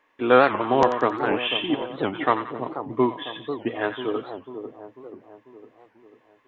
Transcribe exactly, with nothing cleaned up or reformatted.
He learned more from her sheep than from books, the answer was.